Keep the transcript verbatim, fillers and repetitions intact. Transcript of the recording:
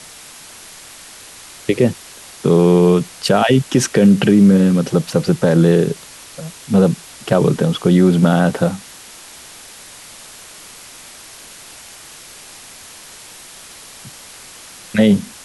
ठीक है। तो चाय किस कंट्री में मतलब सबसे पहले, मतलब क्या बोलते हैं उसको, यूज में आया था? नहीं,